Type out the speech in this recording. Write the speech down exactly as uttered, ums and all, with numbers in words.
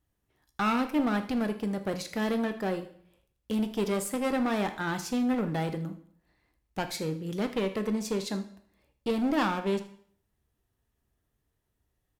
ആകെ മാറ്റിമറിക്കുന്ന പരിഷ്കാരങ്ങൾക്കായി എനിക്ക് രസകരമായ ആശയങ്ങളുണ്ടായിരുന്നു. പക്ഷേ വില കേട്ടതിന് ശേഷം എൻ്റെ ആവേ